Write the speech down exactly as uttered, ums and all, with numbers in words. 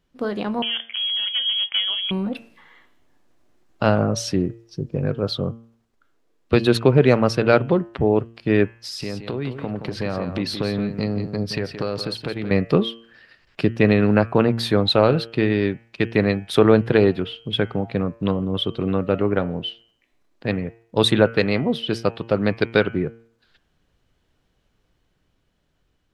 Podríamos comer. Ah, sí, sí, tienes razón. Pues yo escogería más el árbol porque siento y como que se han visto en, en, en ciertos experimentos que tienen una conexión, ¿sabes? Que, que tienen solo entre ellos. O sea, como que no, no, nosotros no la logramos tener. O si la tenemos, está totalmente perdida.